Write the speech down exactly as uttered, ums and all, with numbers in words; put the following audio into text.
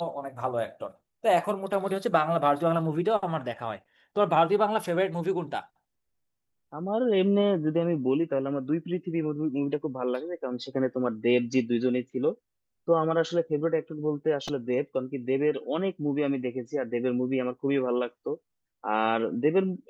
অনেক ভালো অ্যাক্টর। তো এখন মোটামুটি হচ্ছে বাংলা ভারতীয় বাংলা মুভিটাও আমার দেখা হয়। তোমার ভারতীয় বাংলা ফেভারিট মুভি কোনটা? আমার এমনি যদি আমি বলি তাহলে আমার দুই পৃথিবী মুভিটা খুব ভালো লাগে, কারণ সেখানে তোমার দেবজিৎ দুইজনেই ছিল। তো আমার আসলে ফেভারিট অ্যাক্টর বলতে আসলে দেব, কারণ কি দেবের অনেক মুভি আমি দেখেছি আর দেবের মুভি আমার খুবই ভালো লাগতো। আর দেবের